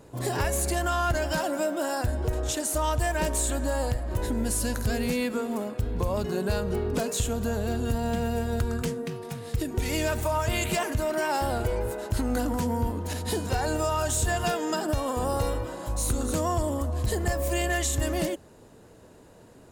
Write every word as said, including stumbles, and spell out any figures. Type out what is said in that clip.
از کنار قلب من چه ساده رد شده، مثل غریبه ها با دلم بد شده. بی وفایی کرد و رفت، نمود قلب عاشق منو سوزون، نفرینش نمی